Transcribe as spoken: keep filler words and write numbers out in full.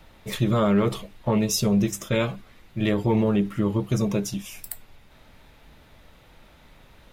écrivain à l'autre en essayant d'extraire les romans les plus représentatifs.